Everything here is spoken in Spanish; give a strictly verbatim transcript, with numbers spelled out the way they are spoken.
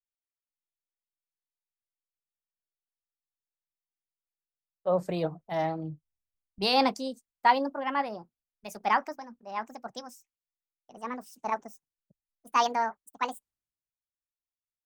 Todo frío. Em, bien, aquí estaba viendo un programa de, de superautos, bueno, de autos deportivos, que les llaman los superautos. Estaba viendo este, cuáles